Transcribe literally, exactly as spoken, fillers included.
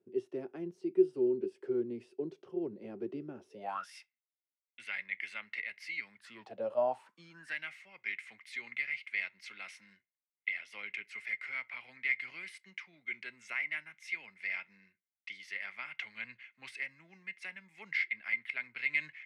ist der einzige Sohn des Königs und Thronerbe Demacias. Seine gesamte Erziehung zielte darauf, ihn seiner Vorbildfunktion gerecht werden zu lassen. Er sollte zur Verkörperung der größten Tugenden seiner Nation werden. Diese Erwartungen muss er nun mit seinem Wunsch in Einklang bringen,